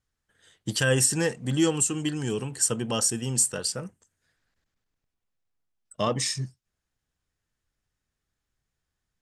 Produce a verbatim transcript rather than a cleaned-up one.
Hikayesini biliyor musun bilmiyorum. Kısa bir bahsedeyim istersen. Abi şu